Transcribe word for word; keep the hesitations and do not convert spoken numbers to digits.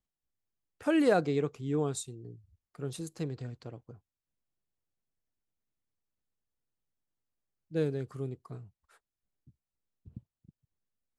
편리하게 이렇게 이용할 수 있는 그런 시스템이 되어 있더라고요. 네네, 그러니까요.